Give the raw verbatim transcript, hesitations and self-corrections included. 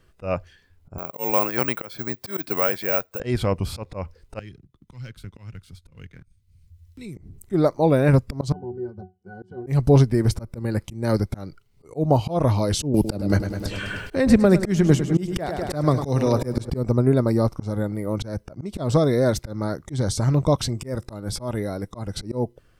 että äh, ollaan Jonin kanssa hyvin tyytyväisiä, että ei saatu sata tai kahdeksan kahdeksasta oikein. Niin, kyllä olen ehdottoman samaa mieltä. Se on ihan positiivista, että meillekin näytetään oma harhaisuutemme. Ensimmäinen kysymys, mikä tämän kohdalla tietysti on tämän ylemmän jatkosarjan, niin on se, että mikä on sarjajärjestelmä? Kyseessähän on kaksinkertainen sarja, eli kahdeksan joukkuetta.